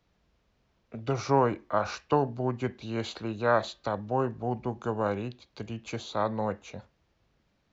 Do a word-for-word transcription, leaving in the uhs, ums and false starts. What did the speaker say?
джой а что будет если я с тобой буду говорить три часа ночи